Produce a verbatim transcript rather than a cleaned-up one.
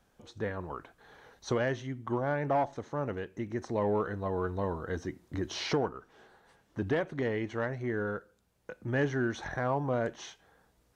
downward. So as you grind off the front of it, it gets lower and lower and lower as it gets shorter. The depth gauge right here measures how much